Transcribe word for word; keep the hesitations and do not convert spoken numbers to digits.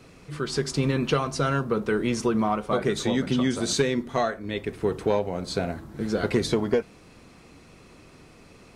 for sixteen inch on center, but they're easily modified. Okay, so you can use the same part and make it for twelve on center. Exactly. Okay, so we got